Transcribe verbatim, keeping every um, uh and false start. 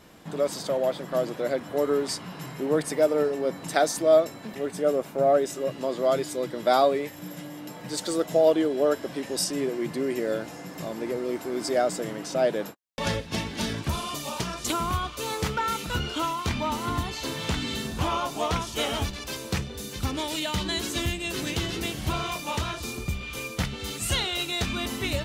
Us to start washing cars at their headquarters. We work together with Tesla, we work together with Ferrari, Maserati, Silicon Valley. Just because of the quality of work that people see that we do here, um, they get really enthusiastic and excited.